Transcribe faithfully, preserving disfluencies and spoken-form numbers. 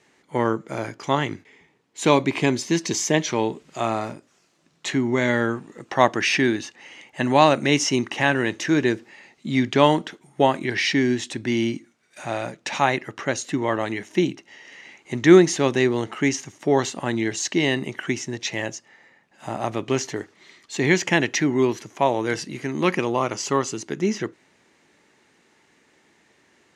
or uh, climb. So it becomes just essential uh, to wear proper shoes. And while it may seem counterintuitive, you don't want your shoes to be uh, tight or pressed too hard on your feet. In doing so, they will increase the force on your skin, increasing the chance uh, of a blister. So here's kind of two rules to follow. There's you can look at a lot of sources, but these are